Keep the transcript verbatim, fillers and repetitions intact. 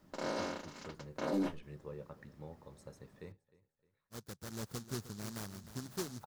quelque chose à nettoyer, je vais nettoyer rapidement, comme ça c'est fait. Ouais, t'as pas de la saleté, c'est normal.